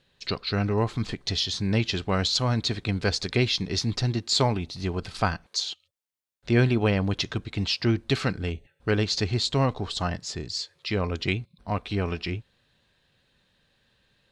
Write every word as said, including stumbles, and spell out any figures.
structure and are often fictitious in nature, whereas scientific investigation is intended solely to deal with the facts. The only way in which it could be construed differently relates to historical sciences, geology, archaeology,